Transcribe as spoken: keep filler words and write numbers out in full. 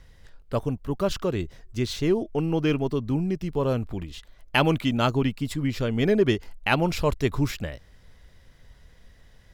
তখন প্রকাশ করে যে সেও অন্যদের মতো দুর্নীতিপরায়ণ পুলিশ, এমনকি নাগরিক কিছু বিষয় মেনে নেবে এমন শর্তে ঘুষ নেয়।